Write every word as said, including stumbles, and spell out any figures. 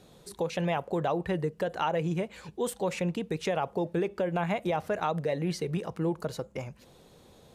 इस क्वेश्चन में आपको डाउट है, दिक्कत आ रही है, उस क्वेश्चन की पिक्चर आपको क्लिक करना है या फिर आप गैलरी से भी अपलोड कर सकते हैं।